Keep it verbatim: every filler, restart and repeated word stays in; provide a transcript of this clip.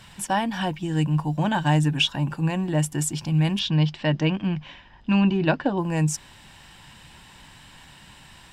zweieinhalbjährigen Corona-Reisebeschränkungen lässt es sich den Menschen nicht verdenken, nun die Lockerungen